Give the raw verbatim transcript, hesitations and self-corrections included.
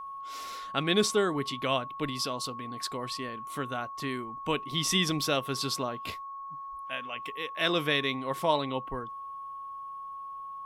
a minister, which he got, but he's also been excoriated for that too. But he sees himself as just like, uh, like elevating or falling upward.